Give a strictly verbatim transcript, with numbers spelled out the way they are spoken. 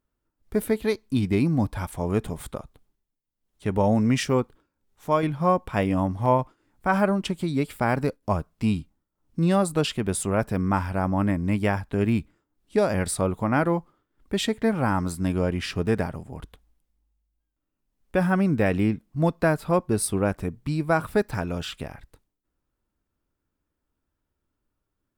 به فکر ایده‌ای متفاوت افتاد که با اون میشد فایل‌ها، پیام‌ها و هر اونچه که یک فرد عادی نیاز داشت که به صورت محرمانه نگهداری یا ارسال کنه رو به شکل رمزنگاری شده در آورد. به همین دلیل مدتها به صورت بیوقفه تلاش کرد.